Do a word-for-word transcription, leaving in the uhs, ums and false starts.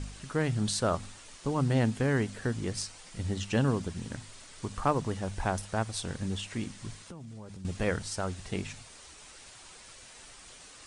The Grey himself, though a man very courteous in his general demeanor, would probably have passed Vavasor in the street with no more than the barest salutation.